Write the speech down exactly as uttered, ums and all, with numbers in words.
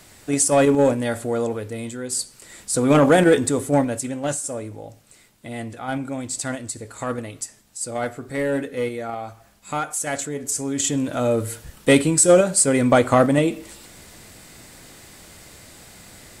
soluble and therefore a little bit dangerous. So we want to render it into a form that's even less soluble. And I'm going to turn it into the carbonate. So I prepared a uh, hot saturated solution of baking soda, sodium bicarbonate.